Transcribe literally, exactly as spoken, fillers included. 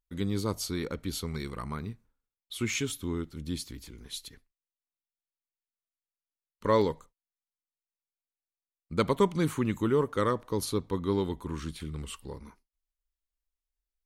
Организации, описанные в романе, существуют в действительности. Пролог. Допотопный фуникулер карабкался по головокружительному склону.